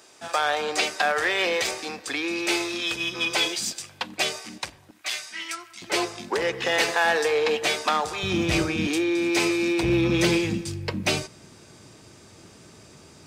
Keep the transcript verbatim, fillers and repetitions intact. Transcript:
Find a resting place. Where can I lay my weary head?